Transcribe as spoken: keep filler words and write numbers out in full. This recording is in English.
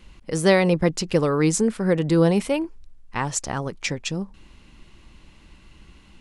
"Is there any particular reason for her to do anything?" asked Alec Churchill.